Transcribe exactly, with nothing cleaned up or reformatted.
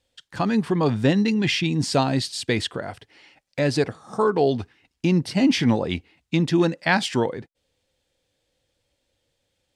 coming from a vending machine-sized spacecraft as it hurtled intentionally into an asteroid.